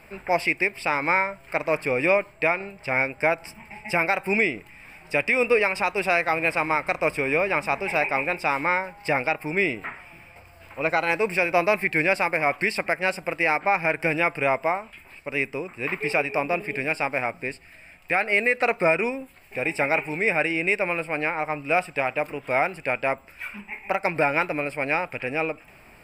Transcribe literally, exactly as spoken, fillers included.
positif sama Kertojoyo dan Janggat Jangkar Bumi. Jadi untuk yang satu saya kawinkan sama Kertojoyo, yang satu saya kawinkan sama Jangkar Bumi. Oleh karena itu bisa ditonton videonya sampai habis, speknya seperti apa, harganya berapa, seperti itu. Jadi bisa ditonton videonya sampai habis. Dan ini terbaru dari Jangkar Bumi hari ini teman-teman semuanya. Alhamdulillah sudah ada perubahan, sudah ada perkembangan teman-teman semuanya. Badannya